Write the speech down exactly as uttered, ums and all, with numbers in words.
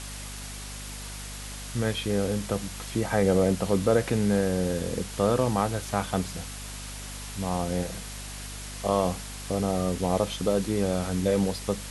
ماشي. انت في حاجة بقى، انت خد بالك ان الطيارة ميعادها الساعة خمسة مع اه فانا معرفش بقى دي هنلاقي مواصلات